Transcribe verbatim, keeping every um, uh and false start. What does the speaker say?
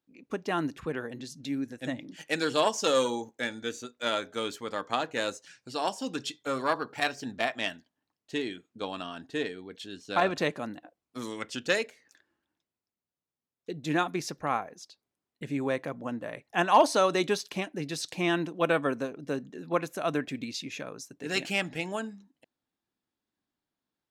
put down the Twitter and just do the thing. And, and there's also, and this uh, goes with our podcast, there's also the uh, Robert Pattinson Batman too going on too, which is... Uh, I have a take on that. What's your take? Do not be surprised if you wake up one day. And also, they just can't, they just canned whatever, the, the what is the other two D C shows that they Did they can Penguin?